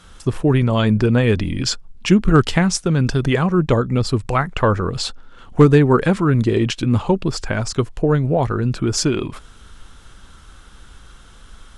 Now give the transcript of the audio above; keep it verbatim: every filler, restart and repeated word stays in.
the forty-nine Danaides, Jupiter cast them into the outer darkness of black Tartarus, where they were ever engaged in the hopeless task of pouring water into a sieve.